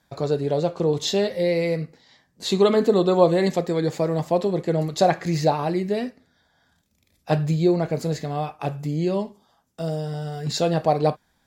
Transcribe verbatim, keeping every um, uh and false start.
cosa di Rosa Croce, e sicuramente lo devo avere, infatti voglio fare una foto perché non... c'era Crisalide, Addio, una canzone si chiamava Addio, uh, Insonnia parla